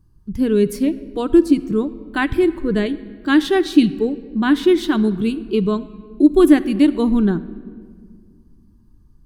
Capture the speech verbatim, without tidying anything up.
মধ্যে রয়েছে পটচিত্র, কাঠের খোদাই, কাঁসার শিল্প, বাঁশের সামগ্রী এবং উপজাতিদের গহনা।